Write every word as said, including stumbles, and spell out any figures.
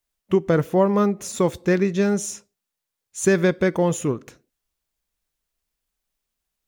To Performant Softelligence S V P Consult.